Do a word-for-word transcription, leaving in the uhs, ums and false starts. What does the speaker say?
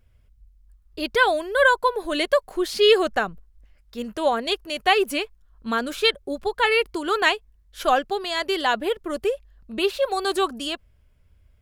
এটা অন্যরকম হলে তো খুশিই হতাম, কিন্তু অনেক নেতাই যে মানুষের উপকারের তুলনায় স্বল্পমেয়াদী লাভের প্রতি বেশি মনোযোগ দিয়ে